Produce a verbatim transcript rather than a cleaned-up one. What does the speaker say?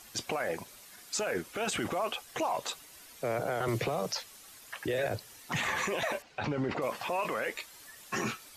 is playing. So, first we've got Plot. Uh, um, Plot? Yeah. And then we've got Hardwick.